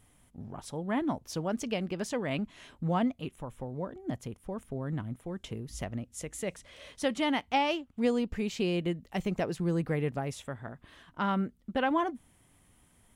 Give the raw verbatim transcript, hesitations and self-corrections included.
Russell Reynolds. So once again, give us a ring, one eight four four Wharton. That's eight four four, nine four two, seven eight six six. So Jenna, A, really appreciated. I think that was really great advice for her. Um, but I want to